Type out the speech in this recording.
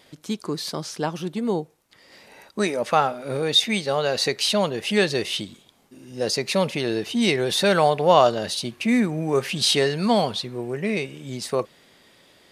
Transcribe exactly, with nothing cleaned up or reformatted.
Politique au sens large du mot. Oui, enfin, je suis dans la section de philosophie. La section de philosophie est le seul endroit à l'Institut où officiellement, si vous voulez, il soit